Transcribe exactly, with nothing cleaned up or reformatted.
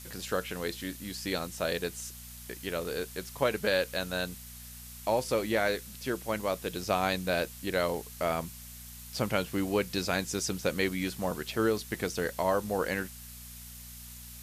construction waste you, you see on site. It's, you know, it, it's quite a bit. And then also, yeah, to your point about the design that, you know, um, sometimes we would design systems that maybe use more materials because they are more ener-